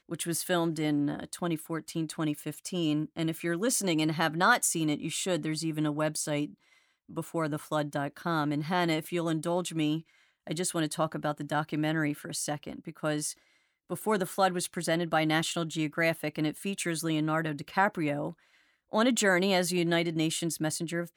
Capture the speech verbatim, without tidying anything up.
which was filmed in uh, twenty fourteen, twenty fifteen. And if you're listening and have not seen it, you should. There's even a website, before the flood dot com. And Hannah, if you'll indulge me, I just want to talk about the documentary for a second, because Before the Flood was presented by National Geographic, and it features Leonardo DiCaprio on a journey as a United Nations Messenger of